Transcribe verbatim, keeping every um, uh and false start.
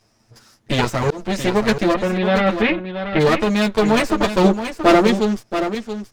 Y yo sabía en un principio que esto iba a terminar así, que iba a terminar como eso, para mí fue, para mí fue, para mí fue